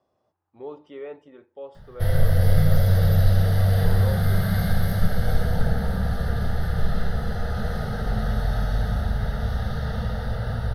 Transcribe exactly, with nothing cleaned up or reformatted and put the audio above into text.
Molti eventi del posto vengono